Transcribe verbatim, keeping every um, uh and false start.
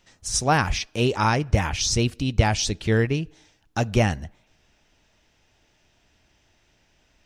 slash AI dash safety dash security. Again,